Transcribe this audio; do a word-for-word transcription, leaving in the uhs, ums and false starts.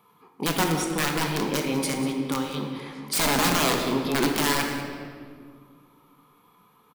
ja tutustua vähin erin sen mittoihin, sen väreihinkin ikään.